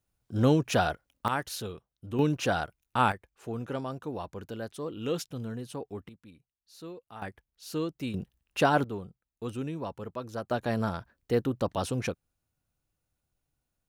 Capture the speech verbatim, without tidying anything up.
णव चार आठ स दोन चार आठ फोन क्रमांक वापरतल्याचो लस नोंदणेचो ओटीपी स आठ स तीन चार दोन अजूनय वापरपाक जाता काय ना तें तूं तपासूंक शकता?